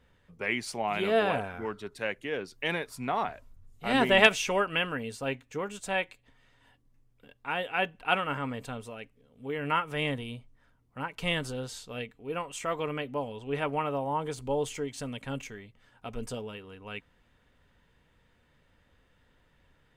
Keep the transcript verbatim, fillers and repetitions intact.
baseline yeah. of what Georgia Tech is, and it's not. Yeah, I mean, they have short memories. Like Georgia Tech, I, I I don't know how many times. Like we are not Vandy, we're not Kansas. Like we don't struggle to make bowls. We have one of the longest bowl streaks in the country up until lately. Like